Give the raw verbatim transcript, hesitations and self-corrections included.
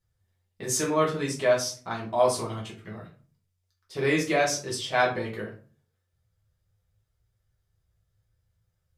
And similar to these guests, I am also an entrepreneur. Today's guest is Chad Baker.